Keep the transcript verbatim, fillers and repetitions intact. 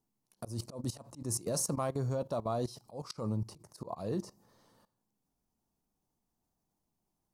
Also ich glaube, ich habe die das erste Mal gehört, da war ich auch schon einen Tick zu alt.